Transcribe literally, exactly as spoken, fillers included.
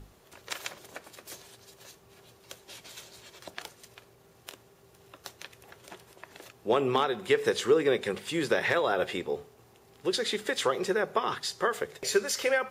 One modded gift that's really going to confuse the hell out of people. Looks like she fits right into that box. Perfect. So this came out